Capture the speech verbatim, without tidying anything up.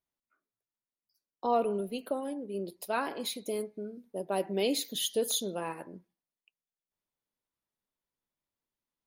Ofrûne wykein wiene der twa ynsidinten wêrby't minsken stutsen waarden.